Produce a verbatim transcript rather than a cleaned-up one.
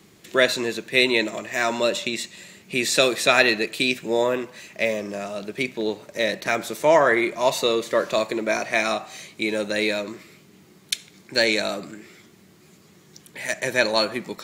expressing his opinion on how much he's he's so excited that Keith won, and uh, the people at Time Safari also start talking about how, you know, they um, they um, ha have had a lot of people